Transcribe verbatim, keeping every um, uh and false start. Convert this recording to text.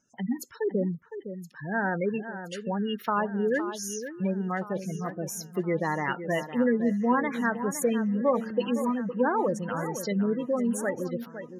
And that's probably been uh, maybe twenty-five years. Maybe Martha can help us figure that out. But, you know, you want to have the same look, but you want to grow as an artist and maybe going slightly different.